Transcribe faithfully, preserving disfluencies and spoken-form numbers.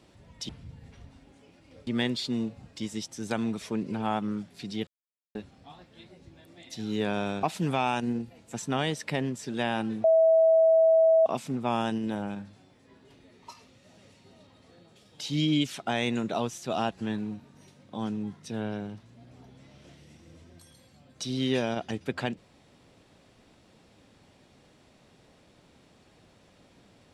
die, die Menschen, die sich zusammengefunden haben, für die, die äh, offen waren, was Neues kennenzulernen, offen waren, äh, tief ein- und auszuatmen und äh, die äh, altbekannten